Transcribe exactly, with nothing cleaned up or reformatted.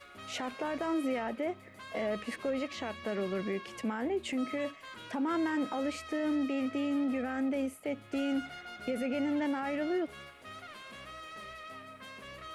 Şartlardan ziyade e, psikolojik şartlar olur büyük ihtimalle. Çünkü tamamen alıştığın, bildiğin, güvende hissettiğin gezegeninden ayrılıyorsun.